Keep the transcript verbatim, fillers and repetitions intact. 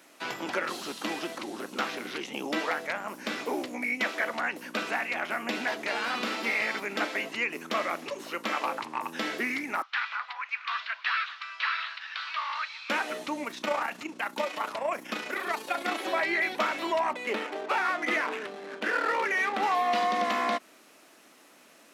Кружит, кружит, кружит нашей жизни ураган. У меня в кармане подзаряженный наган. Нервы на пределе, коротнувшие провода. И надо того немножко да, да. Но не надо думать, что один такой плохой. Просто на своей подлодке. Там я рулевой.